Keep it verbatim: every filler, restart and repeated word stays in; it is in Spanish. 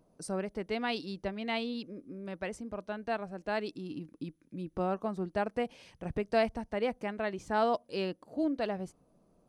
sobre este tema y, y también ahí me parece importante resaltar y, y, y, y poder consultarte respecto a estas tareas que han realizado eh, junto a las vecinas